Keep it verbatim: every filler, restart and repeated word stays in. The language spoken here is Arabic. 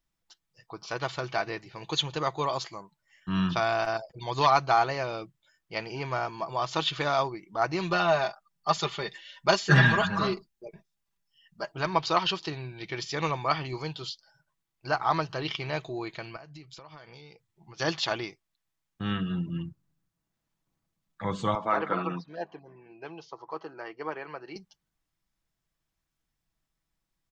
كنت ساعتها في ثالثه اعدادي، فما كنتش متابع كوره اصلا. امم. فالموضوع عدى عليا، يعني ايه، ما ما ما اثرش فيها قوي. بعدين بقى اثر فيا، بس لما رحت ب- لما بصراحه شفت ان كريستيانو لما راح اليوفنتوس، لا عمل تاريخ هناك وكان مأدي بصراحه، يعني ايه، ما زعلتش عليه. امم. هو الصراحة انت فعلا عارف برضه، انا كان. سمعت من ضمن الصفقات اللي هيجيبها ريال مدريد